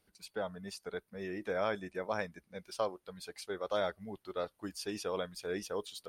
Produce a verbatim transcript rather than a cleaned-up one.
ütles peaminister, et meie ideaalid ja vahendid nende saavutamiseks võivad ajaga muutuda, kuid see iseolemise ja ise otsustamise